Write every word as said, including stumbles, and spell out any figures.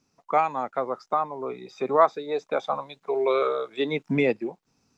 Cana Kazahstanului, serioasă este așa numitul venit mediu,